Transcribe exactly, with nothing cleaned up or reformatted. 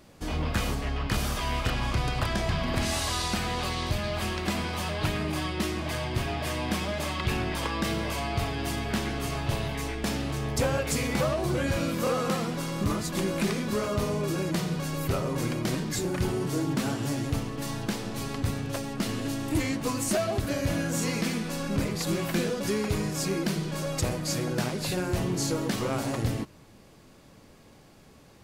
Dirty old river, must you keep rolling, flowing into the night? People so busy, makes me feel dizzy, taxi light shines so bright.